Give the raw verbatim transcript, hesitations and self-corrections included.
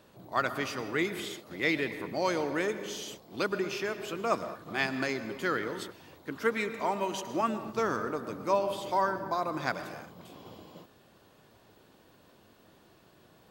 Artificial reefs created from oil rigs, Liberty ships, and other man-made materials contribute almost one-third of the Gulf's hard bottom habitat.